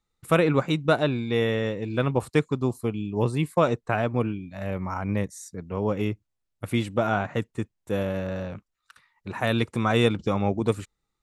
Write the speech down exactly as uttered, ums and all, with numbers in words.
الفرق الوحيد بقى اللي, اللي انا بفتقده في الوظيفة التعامل آه، مع الناس، اللي هو ايه، مفيش بقى حتة آه، الحياة الاجتماعية اللي بتبقى موجودة في